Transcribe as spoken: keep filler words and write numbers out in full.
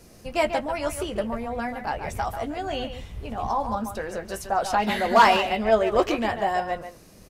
You get, the more you'll see, the more you'll learn about yourself. And really, you know, all monsters are just about shining the light and really looking at them and